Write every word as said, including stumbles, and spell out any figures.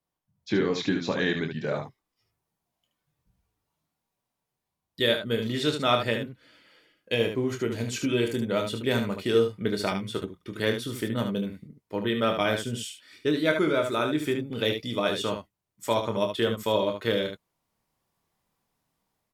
til at skille sig af med de der. Ja, men lige så snart han, øh, Boogscreen, han skyder efter din ørn, så bliver han markeret med det samme, så du, du kan altid finde ham, men problemet er bare, jeg synes, jeg, jeg kunne i hvert fald aldrig finde den rigtige vej så, for at komme op til ham, for at kan